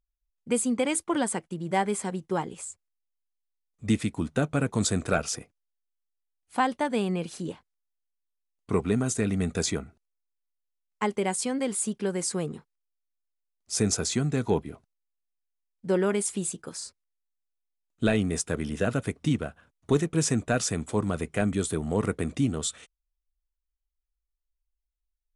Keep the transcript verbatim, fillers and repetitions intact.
Desinterés por las actividades habituales. Dificultad para concentrarse. Falta de energía. Problemas de alimentación. Alteración del ciclo de sueño. Sensación de agobio. Dolores físicos. La inestabilidad afectiva puede presentarse en forma de cambios de humor repentinos